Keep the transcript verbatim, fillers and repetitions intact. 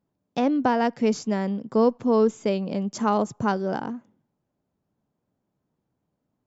M. Balakrishnan, Goh Poh Seng and Charles Paglar